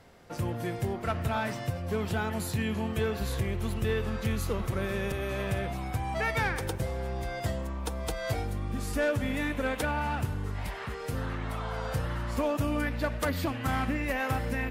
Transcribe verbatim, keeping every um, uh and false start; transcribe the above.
Eu fico pra trás, eu já não sigo meus instintos, medo de sofrer. E se eu me entregar? Sou doente, apaixonado e ela tem